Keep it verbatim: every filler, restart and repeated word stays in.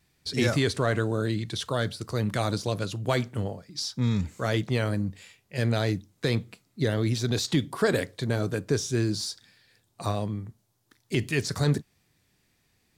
atheist yeah. writer where he describes the claim God is love as white noise, mm. right? You know, and and I think, you know, he's an astute critic to know that this is, um, it, it's a claim that